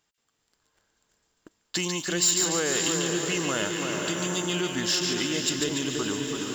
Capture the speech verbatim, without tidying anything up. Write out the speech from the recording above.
Ты некрасивая и нелюбимая. Ты меня не любишь, и я тебя не люблю.